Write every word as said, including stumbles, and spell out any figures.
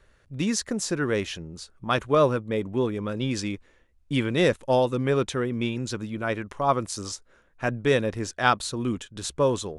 These considerations might well have made William uneasy, even if all the military means of the United Provinces had been at his absolute disposal.